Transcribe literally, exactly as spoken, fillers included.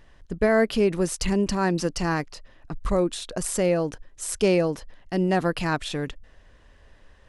The barricade was ten times attacked, approached, assailed, scaled, and never captured.